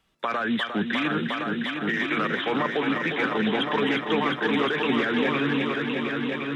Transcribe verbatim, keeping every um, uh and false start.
para discutir, para discutir eh, la reforma política con dos proyectos anteriores que ya habían